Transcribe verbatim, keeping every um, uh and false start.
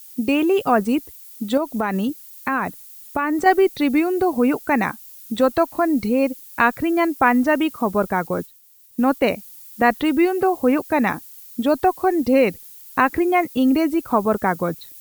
ᱰᱮᱭᱞᱤ ᱚᱡᱤᱛ, ᱡᱚᱜᱽᱵᱟᱱᱤ ᱟᱨ ᱯᱟᱧᱡᱟᱵᱤ ᱴᱨᱤᱵᱤᱭᱩᱱ ᱫᱚ ᱦᱩᱭᱩᱜ ᱠᱟᱱᱟ ᱡᱚᱛᱚ ᱠᱷᱚᱱ ᱰᱷᱮᱨ ᱟᱹᱠᱷᱨᱤᱧᱟᱱ ᱯᱟᱧᱡᱟᱵᱤ ᱠᱷᱚᱵᱚᱨ ᱠᱟᱜᱚᱡᱽ᱾ ᱱᱚᱛᱮ ᱫᱟ ᱴᱨᱤᱵᱤᱭᱩᱱ ᱫᱚ ᱦᱩᱭᱩᱜ ᱠᱟᱱᱟ ᱡᱚᱛᱚ ᱠᱷᱚᱱ ᱰᱷᱮᱨ ᱟᱹᱠᱷᱨᱤᱧᱟᱱ ᱤᱝᱨᱮᱡᱤ ᱠᱷᱚᱵᱚᱨ ᱠᱟᱜᱚᱡᱽ᱾